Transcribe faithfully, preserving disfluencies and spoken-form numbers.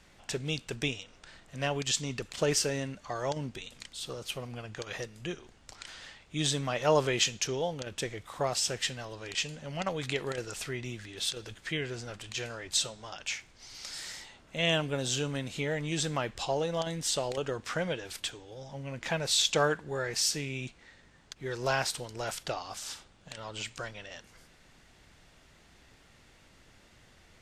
to meet the beam. And now we just need to place in our own beam. So that's what I'm going to go ahead and do. Using my elevation tool, I'm going to take a cross-section elevation, and why don't we get rid of the three D view so the computer doesn't have to generate so much. And I'm going to zoom in here, and using my polyline solid or primitive tool, I'm going to kind of start where I see your last one left off, and I'll just bring it in.